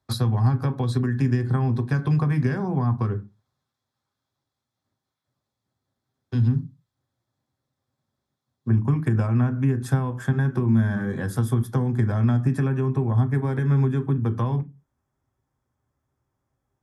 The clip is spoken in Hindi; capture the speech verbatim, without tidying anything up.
सा वहाँ का पॉसिबिलिटी देख रहा हूँ, तो क्या तुम कभी गए हो वहाँ पर? हुँ, हुँ। बिल्कुल, केदारनाथ भी अच्छा ऑप्शन है, तो मैं ऐसा सोचता हूँ केदारनाथ ही चला जाऊँ, तो वहाँ के बारे में मुझे कुछ बताओ?